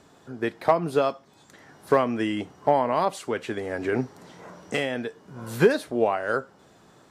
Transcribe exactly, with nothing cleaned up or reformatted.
that comes up from the on-off switch of the engine, and this wire